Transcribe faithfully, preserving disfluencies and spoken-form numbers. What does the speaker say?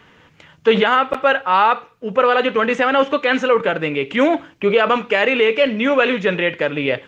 तो यहां पर आप ऊपर वाला जो सत्ताईस है उसको कैंसिल आउट कर देंगे। क्यों? क्योंकि अब हम कैरी लेके न्यू वैल्यू जनरेट कर ली है।